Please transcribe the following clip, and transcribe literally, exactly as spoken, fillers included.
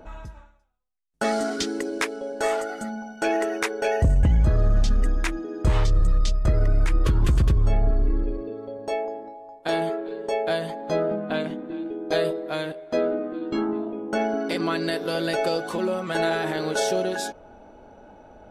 My neck look like a cooler, man, I hang with shooters.